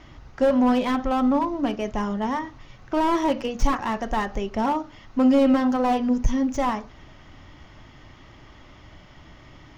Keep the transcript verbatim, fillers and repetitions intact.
cứ môi áp lo nông mấy cái tàu đó có hai cái chắc à cái tà tì có một người mang cái này nụ than chạy